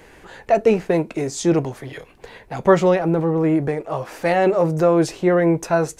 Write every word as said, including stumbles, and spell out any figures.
that they think is suitable for you. Now, personally, I've never really been a fan of those hearing tests